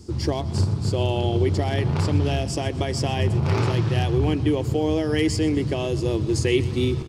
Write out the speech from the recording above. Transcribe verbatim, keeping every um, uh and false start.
trucks. So we tried some of the side-by-sides and things like that. We wouldn't do a four-wheeler racing because of the safety.